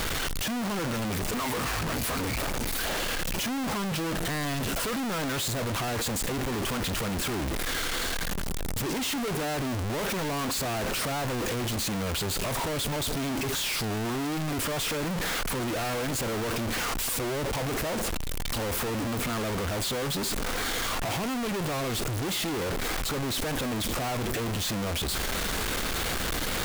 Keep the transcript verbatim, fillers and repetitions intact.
two hundred, let me get the number right in front of me. two hundred thirty-nine nurses have been hired since April of twenty twenty-three. The issue with that is working alongside travel agency nurses, of course, must be extremely frustrating for the R Ns that are working for public health or for the Newfoundland Labrador Health Services. one hundred million dollars this year is going to be spent on these private agency nurses.